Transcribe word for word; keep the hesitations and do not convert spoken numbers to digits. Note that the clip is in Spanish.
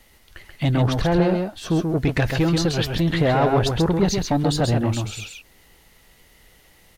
En Australia, su ubicación se restringe a aguas turbias y fondos arenosos.